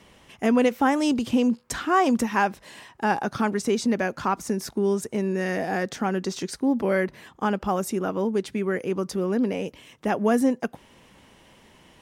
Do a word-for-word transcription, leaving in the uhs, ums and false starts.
And when it finally became time to have uh, a conversation about cops in schools in the uh, Toronto District School Board on a policy level, which we were able to eliminate, that wasn't a